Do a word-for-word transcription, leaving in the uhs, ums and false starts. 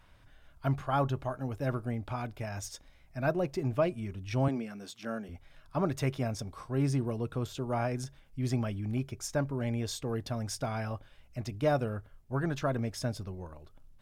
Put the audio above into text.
I'm proud to partner with Evergreen Podcasts, and I'd like to invite you to join me on this journey. I'm going to take you on some crazy roller coaster rides using my unique extemporaneous storytelling style, and together, we're going to try to make sense of the world.